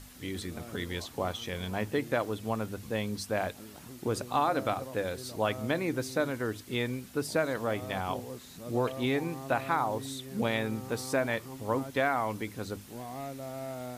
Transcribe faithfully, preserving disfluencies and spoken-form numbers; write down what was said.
using the previous question. And I think that was one of the things that was odd about this. Like, many of the senators in the Senate right now were in the House when the Senate broke down because of